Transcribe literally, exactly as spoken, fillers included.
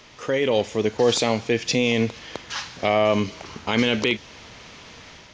cradle for the Core Sound fifteen. Um, I'm in a big